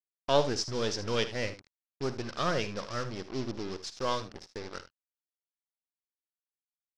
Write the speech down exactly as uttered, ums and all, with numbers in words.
All this noise annoyed Hank, who had been eyeing the army of Oogaboo with strong disfavor.